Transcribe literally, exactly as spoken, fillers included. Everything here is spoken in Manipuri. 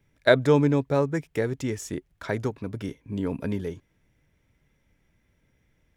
ꯑꯦꯕꯗꯣꯃꯤꯅꯣꯄꯦꯜꯚꯤꯛ ꯀꯦꯚꯤꯇꯤ ꯑꯁꯤ ꯈꯥꯢꯗꯣꯛꯅꯕꯒꯤ ꯅꯤꯌꯝ ꯑꯅꯤ ꯂꯩ꯫